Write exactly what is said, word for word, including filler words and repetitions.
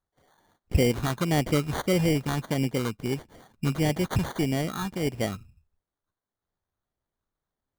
Sef rhag ymedredd ysgolheigaeth yn y golygydd, mudiadau cwestiynau a geirfa.